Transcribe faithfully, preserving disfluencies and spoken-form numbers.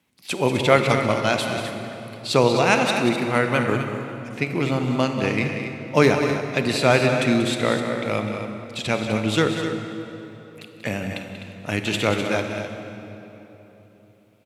So what we started talking about last week. So last week, if I remember, I think it was on Monday. Oh yeah, I decided to start um, just having no dessert, and I had just started that